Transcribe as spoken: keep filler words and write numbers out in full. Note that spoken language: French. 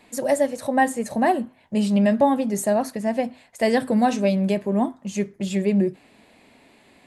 Ouais, ça fait trop mal, c'est trop mal, mais je n'ai même pas envie de savoir ce que ça fait. C'est-à-dire que moi, je vois une guêpe au loin, je, je vais me